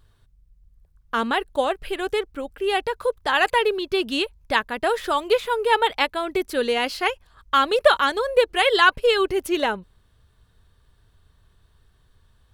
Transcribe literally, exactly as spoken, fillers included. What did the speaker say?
আমার কর ফেরতের প্রক্রিয়াটা খুব তাড়াতাড়ি মিটে গিয়ে টাকাটাও সঙ্গে সঙ্গে আমার অ্যাকাউন্টে চলে আসায় আমি তো আনন্দে প্রায় লাফিয়ে উঠেছিলাম।